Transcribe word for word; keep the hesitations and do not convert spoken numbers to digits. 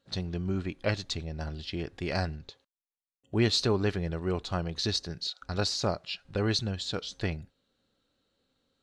the movie editing analogy at the end. We are still living in a real-time existence, and as such, there is no such thing.